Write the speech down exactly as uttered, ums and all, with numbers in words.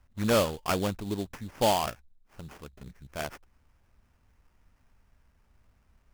You know, I went a little too far, Von Schlichten confessed.